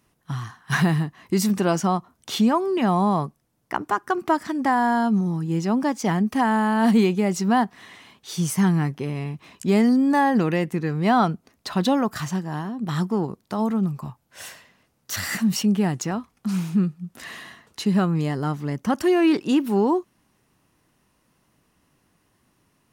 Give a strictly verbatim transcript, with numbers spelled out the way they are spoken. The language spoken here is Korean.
아, 요즘 들어서 기억력 깜빡깜빡 한다, 뭐 예전 같지 않다 얘기하지만 이상하게 옛날 노래 들으면 저절로 가사가 마구 떠오르는 거 참 신기하죠? 주현미의 러브레터 토요일 이 부